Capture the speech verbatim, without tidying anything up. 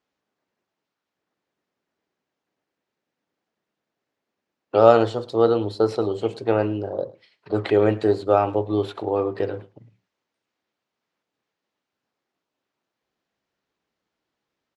اه انا شفت برضه المسلسل وشفت كمان دوكيومنتريز بقى عن بابلو اسكوبار وكده.